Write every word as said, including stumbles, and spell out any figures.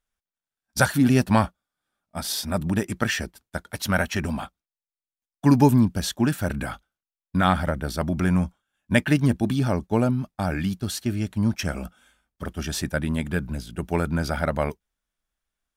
Za chvíli je tma a snad bude i pršet, tak ať jsme radši doma. Klubovní pes Kuliferda, náhrada za bublinu, neklidně pobíhal kolem a lítostivě kňučel, protože si tady někde dnes dopoledne zahrabal